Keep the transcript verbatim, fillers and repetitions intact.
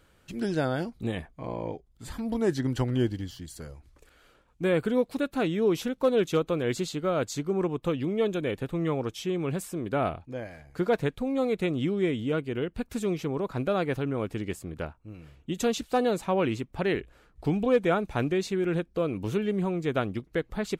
힘들잖아요? 네. 어, 삼 분에 지금 정리해드릴 수 있어요. 네, 그리고 쿠데타 이후 실권을 쥐었던 엘시시가 지금으로부터 육 년 전에 대통령으로 취임을 했습니다. 네. 그가 대통령이 된 이후의 이야기를 팩트 중심으로 간단하게 설명을 드리겠습니다. 음. 이천십사 년 사월 이십팔일 군부에 대한 반대 시위를 했던 무슬림 형제단 육백팔십사